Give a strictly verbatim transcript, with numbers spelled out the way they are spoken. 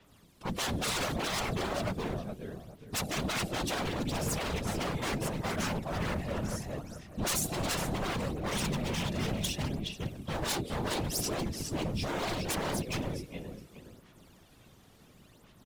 But then we don't know each other. Nothing like each other, just experience and our heads. Less than less than a change. Awake, awake, sleep, sleep, joy, joy in it.